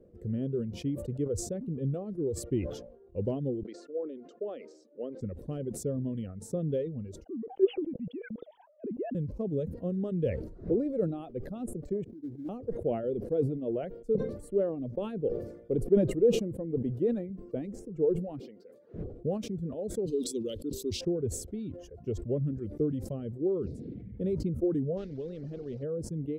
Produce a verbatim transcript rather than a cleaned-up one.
Commander-in-Chief to give a second inaugural speech. Obama will be sworn in twice, once in a private ceremony on Sunday when his in public on Monday. Believe it or not, the Constitution does not require the president-elect to swear on a Bible, but it's been a tradition from the beginning, thanks to George Washington. Washington also holds the record for shortest speech, at just one hundred thirty-five words. In eighteen forty-one, William Henry Harrison gave